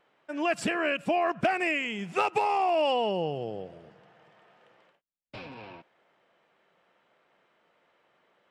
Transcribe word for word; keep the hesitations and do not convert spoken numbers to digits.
And let's hear it for Benny the Bull.